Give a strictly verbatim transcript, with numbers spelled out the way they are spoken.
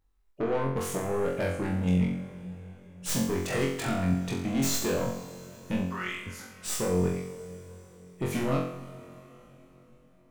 or before every meeting. Simply take time to be still and breathe slowly. If you want